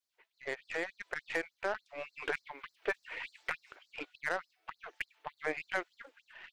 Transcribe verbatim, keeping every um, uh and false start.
se presenta un resumen integrado de